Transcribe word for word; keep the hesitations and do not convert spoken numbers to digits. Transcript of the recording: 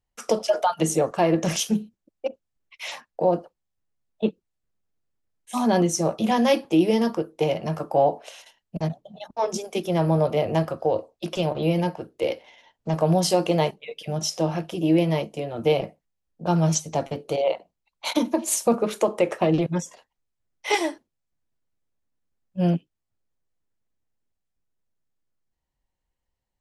太っちゃったんですよ、帰る時に。こう、いそうなんですよ。いらないって言えなくって、なんかこう、なん日本人的なもので、なんかこう、意見を言えなくって、なんか申し訳ないっていう気持ちと、はっきり言えないっていうので、我慢して食べて、すごく太って帰りました。うん。